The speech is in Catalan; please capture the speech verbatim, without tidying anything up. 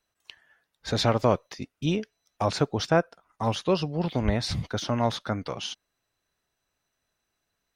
Sacerdot i, al seu costat, els dos bordoners que són els cantors.